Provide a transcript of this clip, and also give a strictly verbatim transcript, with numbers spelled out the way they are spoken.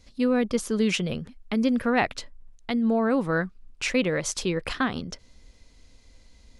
You are disillusioning and incorrect, and moreover, traitorous to your kind.